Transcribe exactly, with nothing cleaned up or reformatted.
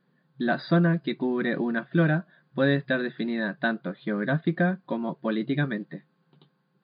La zona que cubre una flora puede estar definida tanto geográfica como políticamente.